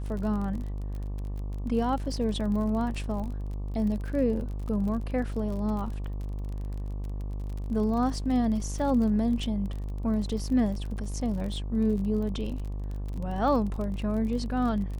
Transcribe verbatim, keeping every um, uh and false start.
foregone. The officers are more watchful, and the crew go more carefully aloft. The lost man is seldom mentioned, or is dismissed with a sailor's rude eulogy. "Well, poor George is gone.